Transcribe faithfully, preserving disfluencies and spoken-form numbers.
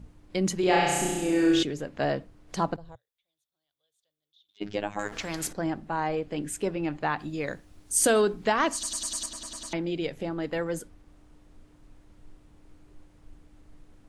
into the I C U. She was at the top of the heart transplant list, and she did get a heart transplant by Thanksgiving of that year. So that's my immediate family. There was